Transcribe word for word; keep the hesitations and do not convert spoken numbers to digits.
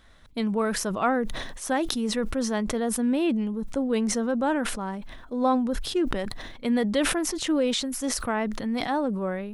In works of art, Psyche is represented as a maiden with the wings of a butterfly, along with Cupid, in the different situations described in the allegory.